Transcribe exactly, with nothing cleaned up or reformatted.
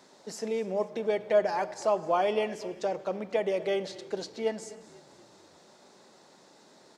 motivated acts of violence which are committed against Christians